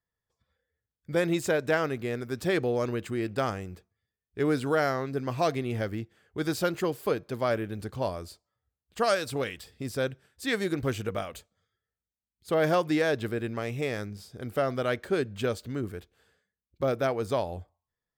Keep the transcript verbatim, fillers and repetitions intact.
Then he sat down again at the table on which we had dined. It was round and mahogany-heavy, with a central foot divided into claws. "Try its weight," he said. "See if you can push it about." So I held the edge of it in my hands and found that I could just move it. But that was all.